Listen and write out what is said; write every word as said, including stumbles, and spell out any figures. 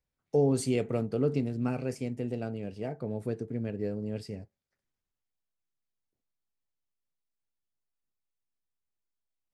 O si de pronto lo tienes más reciente el de la universidad, ¿cómo fue tu primer día de universidad?